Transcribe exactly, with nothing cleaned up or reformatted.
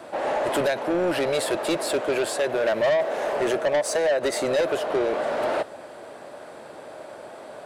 Et tout d'un coup, j'ai mis ce titre, Ce que je sais de la mort, et je commençais à dessiner parce que